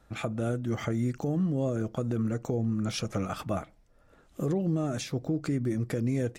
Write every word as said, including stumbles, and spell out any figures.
الحداد يحييكم ويقدم لكم نشرة الأخبار. رغم الشكوك بإمكانية